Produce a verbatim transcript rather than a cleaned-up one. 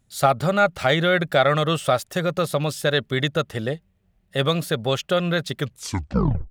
ସାଧନା thyroid କାରଣରୁ ସ୍ୱାସ୍ଥ୍ୟଗତ ସମସ୍ୟାରେ ପୀଡ଼ିତ ଥିଲେ ଏବଂ ସେ ବୋଷ୍ଟନରେ ଚିକିତ୍ସିତ